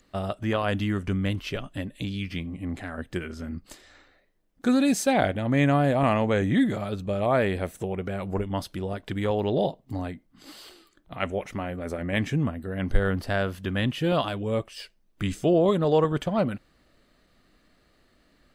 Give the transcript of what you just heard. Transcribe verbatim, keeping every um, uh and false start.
uh, the idea of dementia and aging in characters, and because it is sad. I mean, I, I don't know about you guys, but I have thought about what it must be like to be old a lot. Like, I've watched my, as I mentioned, my grandparents have dementia. I worked before in a lot of retirement